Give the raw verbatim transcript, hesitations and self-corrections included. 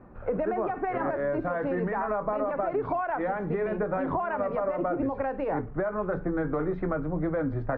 Ε, δεν με ενδιαφέρει αν θα ζητήσει ο ΣΥΡΙΖΑ. Με ενδιαφέρει η χώρα αυτή. Η χώρα με ενδιαφέρει, η δημοκρατία. Παίρνοντας την εντολή σχηματισμού κυβέρνησης.